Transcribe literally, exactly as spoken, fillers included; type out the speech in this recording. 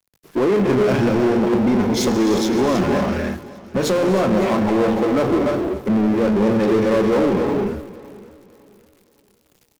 ويلهم أهله ومحبينه الصبر والسلوان. نسأل الله أن يرحمه ويغفر له، إن الله وإنا إليه راجعون.